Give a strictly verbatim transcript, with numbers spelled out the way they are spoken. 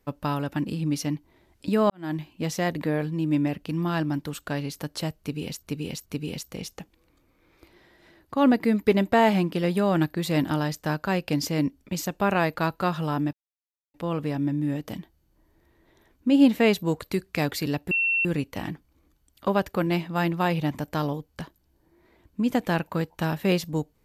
vapaa olevan ihmisen Joonan ja Sad Girl-nimimerkin maailmantuskaisista chattiviestiviestiviesteistä. Kolmekymppinen päähenkilö Joona kyseenalaistaa kaiken sen, missä paraikaa kahlaamme polviamme myöten. Mihin Facebook-tykkäyksillä pyritään? Ovatko ne vain vaihdantataloutta? Mitä tarkoittaa Facebook